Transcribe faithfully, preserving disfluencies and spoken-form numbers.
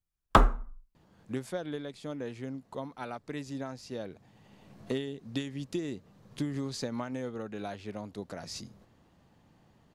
de faire l'élection des jeunes comme à la présidentielle et d'éviter toujours ces manœuvres de la gérontocratie.